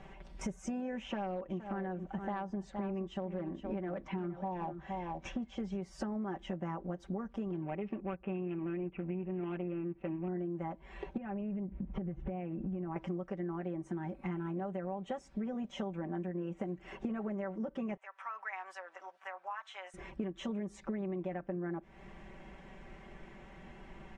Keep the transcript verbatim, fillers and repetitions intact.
to see your show in front of a thousand screaming children, you know, at Town Hall, teaches you so much about what's working and what isn't working, and learning to read an audience, and learning that, you know, I mean, even to this day, you know, I can look at an audience and I and I know they're all just really children underneath, and you know, when they're looking at their programs or their watches, you know, children scream and get up and run up.